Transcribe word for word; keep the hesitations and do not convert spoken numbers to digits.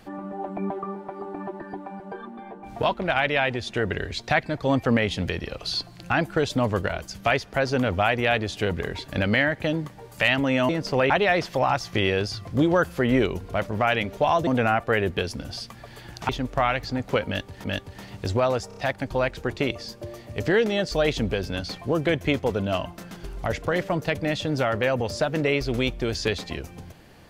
Welcome to I D I Distributors, Technical Information Videos. I'm Chris Novogratz, Vice President of I D I Distributors, an American, family-owned installation. I D I's philosophy is, we work for you by providing quality-owned and operated business, products and equipment, as well as technical expertise. If you're in the installation business, we're good people to know. Our spray foam technicians are available seven days a week to assist you.